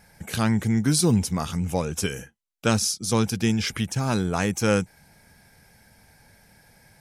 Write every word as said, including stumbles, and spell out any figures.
Kranken gesund machen wollte. Das sollte den Spitalleiter